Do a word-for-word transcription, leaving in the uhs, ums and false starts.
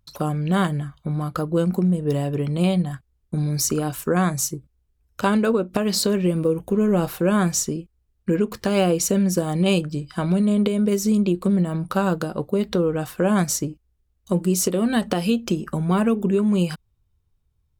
kwa munana omwaka gw'enkumi ibiri abiri n'ena omunsi ya France, kandi obwe Paris orurembo rukuru rwa France ruri kutayayisa emizaano egi hamwe n'endembe ezindi ikumi na mukaaga okwetoorora France, ogwisireho na Tahiti omwaro guri omwiha